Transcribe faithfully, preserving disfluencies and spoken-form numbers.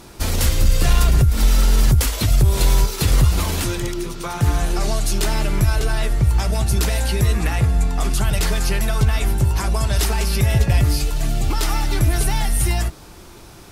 I want you out of my life, I want you back here tonight. I'm trying to cut you, no knife, I wanna slice you and dice. My heart is possessive.